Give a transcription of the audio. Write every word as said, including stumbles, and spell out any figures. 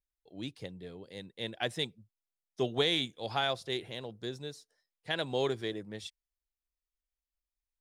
we can do. And, and I think the way Ohio State handled business kind of motivated Michigan.